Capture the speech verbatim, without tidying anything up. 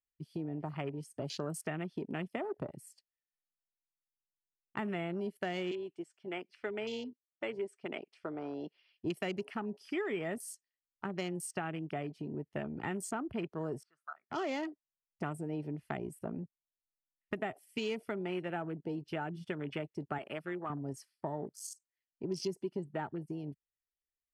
human behaviour specialist and a hypnotherapist. And then if they disconnect from me, they disconnect from me. If they become curious, I then start engaging with them. And some people, it's just like, oh yeah, doesn't even faze them. But that fear from me that I would be judged and rejected by everyone was false. It was just because that was the